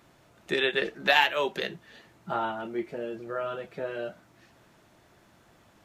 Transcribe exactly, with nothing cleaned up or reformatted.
did it that open, um, because Veronica